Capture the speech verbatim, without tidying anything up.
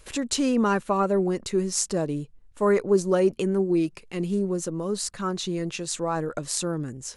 After tea my father went to his study, for it was late in the week, and he was a most conscientious writer of sermons.